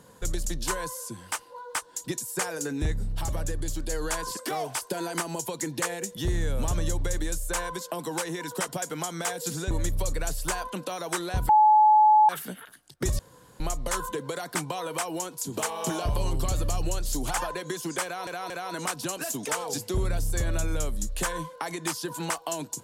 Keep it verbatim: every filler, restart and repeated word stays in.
That bitch be dressing. Get the salad, little nigga. Hop out that bitch with that ratchet. Go. Stun like my motherfucking daddy. Yeah. Mama, your baby a savage. Uncle Ray hit his crack pipe in my mattress. Look with me, fuck it, I slapped him. Thought I would laugh laughing. Bitch, my birthday, but I can ball if I want to. Ball. Pull up on cars if I want to. Hop out that bitch with that on it on it on in my jumpsuit. Just do what I say and I love you, okay? I get this shit from my uncle.